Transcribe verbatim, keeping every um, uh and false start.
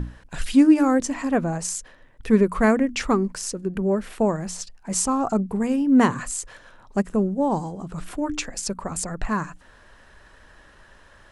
A few yards ahead of us, through the crowded trunks of the dwarf forest, I saw a gray mass, like the wall of a fortress across our path.